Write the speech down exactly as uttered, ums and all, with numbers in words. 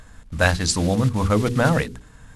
That is the woman who Herbert married.